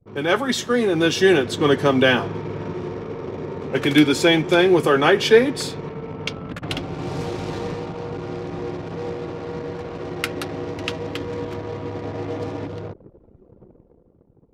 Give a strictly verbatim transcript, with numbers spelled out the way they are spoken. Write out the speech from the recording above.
And every screen in this unit is going to come down. I can do the same thing with our nightshades.